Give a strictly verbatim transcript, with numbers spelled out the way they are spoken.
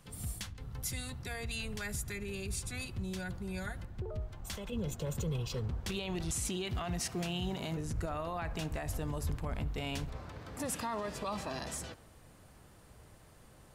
two thirty West thirty-eighth Street, New York, New York. Setting as destination. Being able to see it on the screen and just go, I think that's the most important thing. This car works well for us.